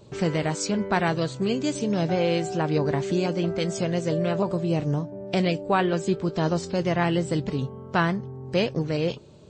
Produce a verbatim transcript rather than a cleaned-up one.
Federación para dos mil diecinueve es la biografía de intenciones del nuevo gobierno, en el cual los diputados federales del P R I, P A N, P V E,